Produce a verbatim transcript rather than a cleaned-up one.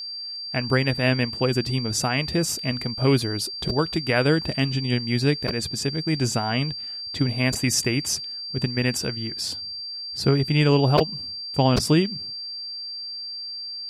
And Brain F M employs a team of scientists and composers to work together to engineer music that is specifically designed to enhance these states within minutes of use. So if you need a little help falling asleep,